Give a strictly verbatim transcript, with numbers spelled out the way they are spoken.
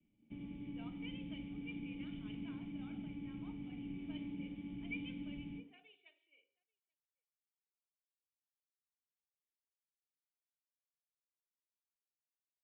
ડોક્ટરે કહ્યું કે તેના હાડકાં ત્રણ મહિનામાં ફરીથી બનશે અને તે ફરીથી રમી શકશે.